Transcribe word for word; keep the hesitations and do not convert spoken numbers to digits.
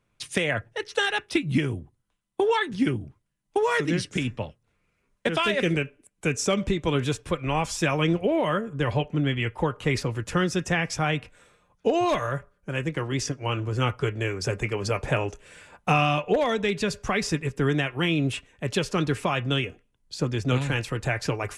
fair. It's not up to you. Who are you? Who are so these people? If I thinking if, that that some people are just putting off selling, or they're hoping maybe a court case overturns the tax hike, or, and I think a recent one was not good news. I think it was upheld. Uh, or they just price it, if they're in that range, at just under five million dollars. So there's no mm. transfer tax, so like